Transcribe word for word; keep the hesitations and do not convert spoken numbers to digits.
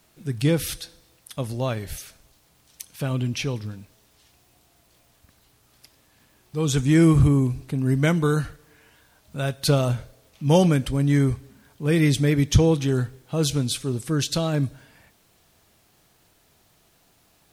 the gift of life found in children. Those of you who can remember that uh, moment when you ladies maybe told your husbands for the first time,